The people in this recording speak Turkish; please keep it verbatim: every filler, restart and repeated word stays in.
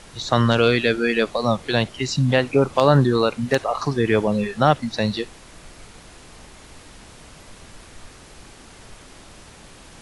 İnsanlara öyle böyle falan filan, kesin gel gör falan diyorlar. Millet akıl veriyor bana öyle. Ne yapayım sence?